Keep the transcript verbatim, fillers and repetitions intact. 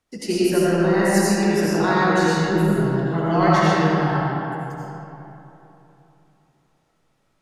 Cities of the last years of Irish movement are largely